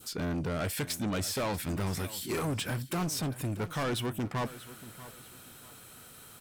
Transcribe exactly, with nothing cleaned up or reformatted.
and uh, I fixed it myself, and I was like, huge, I've done something, the car is working properly.